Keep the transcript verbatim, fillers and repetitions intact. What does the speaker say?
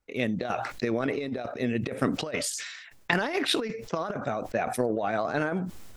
end up. They want to end up in a different place. And I actually thought about that for a while, and I'm